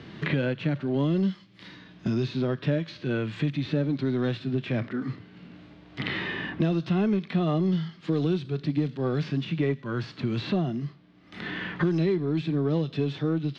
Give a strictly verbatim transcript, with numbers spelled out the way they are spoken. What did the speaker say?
Uh, chapter one. Uh, this is our text of fifty-seven through the rest of the chapter. Now the time had come for Elizabeth to give birth, and she gave birth to a son. Her neighbors and her relatives heard that